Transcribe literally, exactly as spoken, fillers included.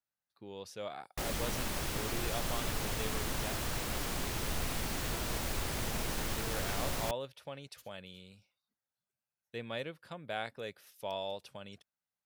school, so I I wasn't totally up on it, but they were definitely they were out all of twenty twenty. They might have come back like fall twenty